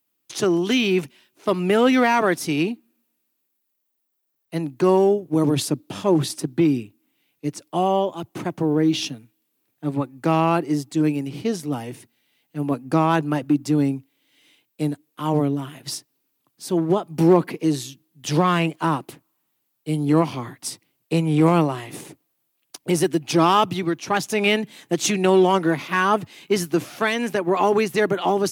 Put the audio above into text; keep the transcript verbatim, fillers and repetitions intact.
to leave familiarity and go where we're supposed to be. It's all a preparation of what God is doing in his life and what God might be doing in our lives. So what brook is drying up in your heart, in your life? Is it the job you were trusting in that you no longer have? Is it the friends that were always there but all of a